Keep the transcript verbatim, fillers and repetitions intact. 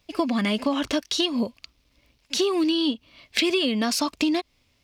भनाइको अर्थ के हो? के उनी फेरि हिँड्न सक्दिनन्?